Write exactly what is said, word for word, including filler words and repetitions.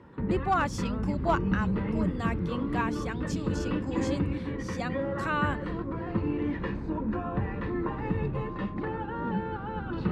你拨身躯拨颔棍啊，更加双手身躯身，双脚。